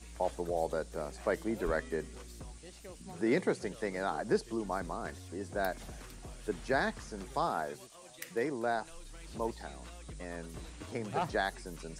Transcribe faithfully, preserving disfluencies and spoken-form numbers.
off the wall that uh, Spike Lee directed. The interesting thing, and I, this blew my mind, is that the Jackson Five, they left Motown and became the Jacksons and